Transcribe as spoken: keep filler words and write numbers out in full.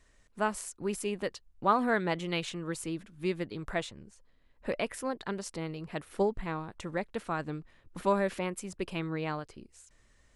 Thus, we see that, while her imagination received vivid impressions, her excellent understanding had full power to rectify them before her fancies became realities.